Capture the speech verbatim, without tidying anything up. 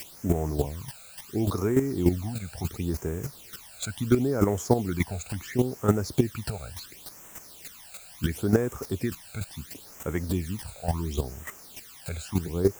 ou en noir, au gré et au goût du propriétaire, ce qui donnait à l'ensemble des constructions un aspect pittoresque. Les fenêtres étaient petites, avec des vitres en losange. Elles s'ouvraient